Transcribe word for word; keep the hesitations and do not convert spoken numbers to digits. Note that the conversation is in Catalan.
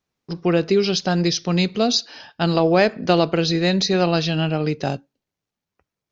corporatius estan disponibles en la web de la Presidència de la Generalitat.